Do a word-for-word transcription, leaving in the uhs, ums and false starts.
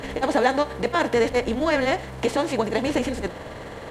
Estamos hablando de parte de este inmueble que son cincuenta y tres mil seiscientos setenta.